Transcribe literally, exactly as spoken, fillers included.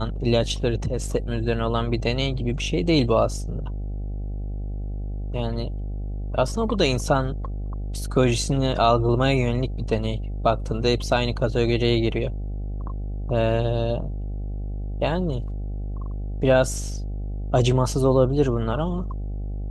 ilaçları test etme üzerine olan bir deney gibi bir şey değil bu aslında. Yani aslında bu da insan psikolojisini algılamaya yönelik bir deney. Baktığında hepsi aynı kategoriye giriyor. Ee, yani biraz acımasız olabilir bunlar ama